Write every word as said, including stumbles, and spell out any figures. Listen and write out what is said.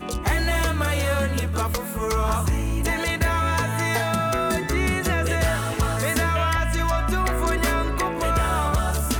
and then my only powerful for all. Timmy Dawasi, oh Jesus, me Dawasi, what do for young couple?